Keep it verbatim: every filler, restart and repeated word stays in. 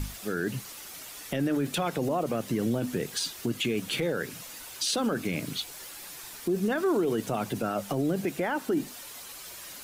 And then we've talked a lot about the Olympics with Jade Carey, Summer Games. We've never really talked about Olympic athlete